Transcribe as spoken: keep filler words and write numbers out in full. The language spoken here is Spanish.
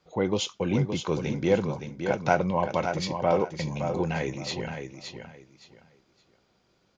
Juegos Olímpicos de Invierno, Qatar no ha participado en ninguna edición.